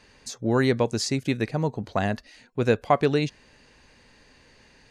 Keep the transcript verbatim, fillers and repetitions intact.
worry about the safety of the chemical plant with a population